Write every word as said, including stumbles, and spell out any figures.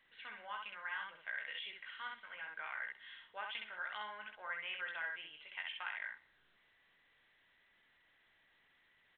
Just from walking around with her that she's constantly on guard, watching for her own or a neighbor's R V to catch fire.